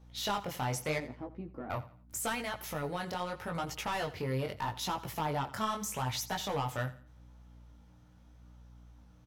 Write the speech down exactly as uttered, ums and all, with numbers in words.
Shopify's there to help you grow. Sign up for a one dollar per month trial period at shopify.com slash special offer.